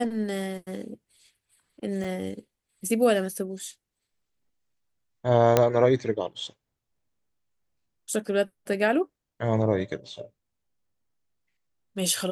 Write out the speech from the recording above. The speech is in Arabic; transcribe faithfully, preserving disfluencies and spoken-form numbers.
ان ان اسيبه ولا ما اسيبوش؟ آه لا، انا رايي ترجع له الصراحه. شكله الولاد ترجع له. آه انا رايي كده الصراحه. ماشي خلاص.